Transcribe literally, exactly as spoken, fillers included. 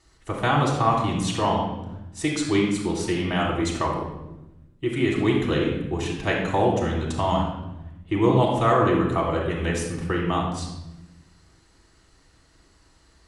If I found us hearty and strong, six weeks will see him out of his trouble. If he is weakly, or should take cold during the time, he will not thoroughly recover in less than three months.